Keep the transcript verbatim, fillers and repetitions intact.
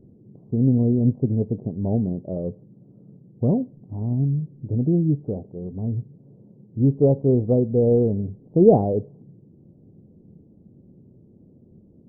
seemingly insignificant moment of, well, I'm going to be a youth director. My youth director is right there. And so, yeah, it's